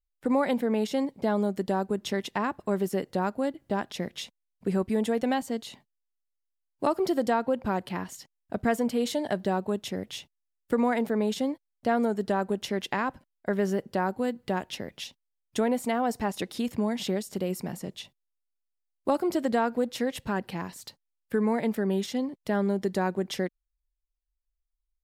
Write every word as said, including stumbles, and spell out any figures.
For more information, download the Dogwood Church app or visit dogwood dot church. We hope you enjoyed the message. Welcome to the Dogwood Podcast, a presentation of Dogwood Church. For more information, download the Dogwood Church app or visit dogwood dot church. Join us now as Pastor Keith Moore shares today's message. Welcome to the Dogwood Church Podcast. For more information, download the Dogwood Church